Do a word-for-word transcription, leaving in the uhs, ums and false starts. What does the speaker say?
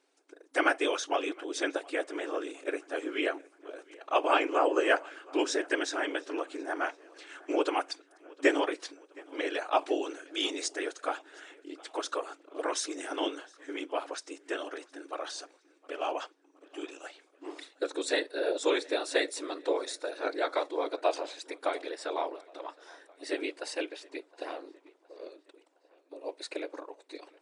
Tämä teos valitui sen takia, että meillä oli erittäin hyviä avainlauleja, plus että me saimme tullakin nämä muutamat tenorit meille apuun Viinistä, jotka, koska Rossinihan on hyvin vahvasti tenoritten varassa pelaava tyylilaji. Jotkut se, solisteja on seitsemäntoista ja se jakautuu aika tasaisesti kaikille se laulettava. Niin se viittaa selvästi tähän opiskelijaproduktioon.